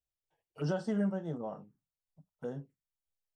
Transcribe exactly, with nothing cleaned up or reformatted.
Eu já estive em Benidorm, ok?